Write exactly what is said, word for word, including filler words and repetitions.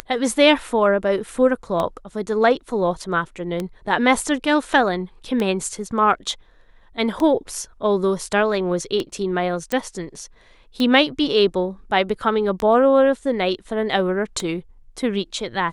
It was therefore about four o'clock of a delightful autumn afternoon that Mister Gilfillan commenced his march, in hopes, although Stirling was eighteen miles distant, he might be able, by becoming a borrower of the night for an hour or two, to reach it that